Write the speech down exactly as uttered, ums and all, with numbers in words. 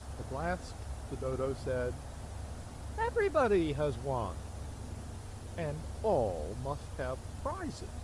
At last, the dodo said, "Everybody has won, and all must have prizes."